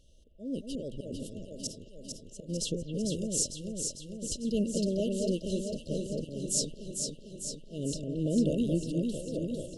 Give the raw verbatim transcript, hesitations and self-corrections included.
Only killed one fox, said Mistress Williams, sounding a delightfully comfortable voice. And on Monday you